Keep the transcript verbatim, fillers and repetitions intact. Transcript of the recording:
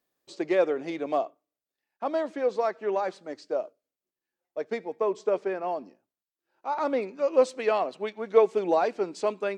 together and heat them up. How many ever feels like your life's mixed up? Like people throw stuff in on you. I mean, let's be honest. We, we go through life and some things